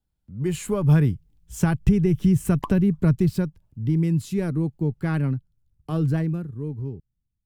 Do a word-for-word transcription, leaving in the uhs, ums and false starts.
विश्वभरि साठ्ठीदेखि सत्तरी प्रतिशत डिमेन्सिया रोगको कारण अल्जाइमर रोग हो।